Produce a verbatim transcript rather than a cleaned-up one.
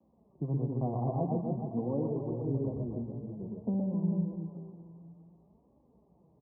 Even though I, I just enjoy the way that we